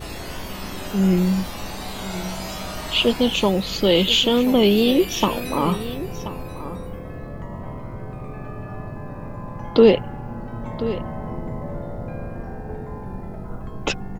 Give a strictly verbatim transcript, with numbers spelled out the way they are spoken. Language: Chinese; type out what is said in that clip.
嗯，是那种随身的音响吗？对，对。